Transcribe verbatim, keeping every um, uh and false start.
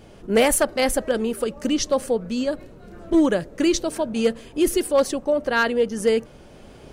Nessa peça, para mim, foi cristofobia pura, cristofobia. E se fosse o contrário, eu ia dizer